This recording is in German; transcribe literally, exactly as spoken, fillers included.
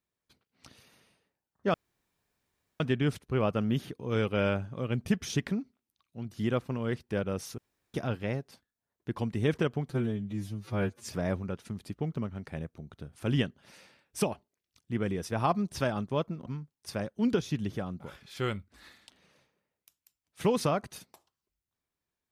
Ja, und ihr dürft privat an mich eure, euren Tipp schicken und jeder von euch, der das errät, bekommt die Hälfte der Punkte, in diesem Fall zweihundertfünfzig Punkte. Man kann keine Punkte verlieren. So, lieber Elias, wir haben zwei Antworten um zwei unterschiedliche Antworten. Ach, schön. Flo sagt,